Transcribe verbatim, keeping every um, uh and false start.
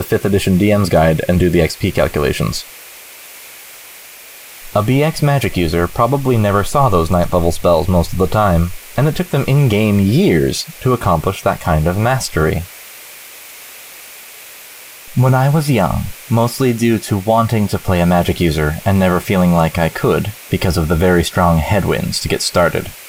the fifth edition D M's Guide and do the X P calculations. A B X Magic user probably never saw those ninth level spells most of the time, and it took them in-game years to accomplish that kind of mastery. When I was young, mostly due to wanting to play a magic user and never feeling like I could because of the very strong headwinds to get started,